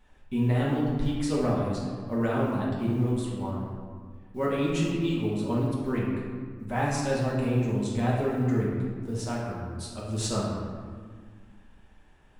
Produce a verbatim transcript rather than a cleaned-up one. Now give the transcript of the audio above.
Enameled peaks arise around that inmost one, where ancient eagles on its brink, vast as archangels, gather and drink the sacraments of the sun.